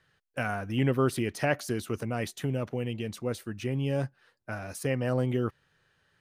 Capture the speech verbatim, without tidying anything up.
Uh, the University of Texas with a nice tune-up win against West Virginia. Uh, Sam Ehlinger